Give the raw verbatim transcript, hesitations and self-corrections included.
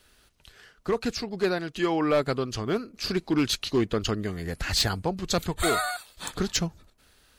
그렇게 출구 계단을 뛰어 올라가던 저는 출입구를 지키고 있던 전경에게 다시 한번 붙잡혔고 그렇죠.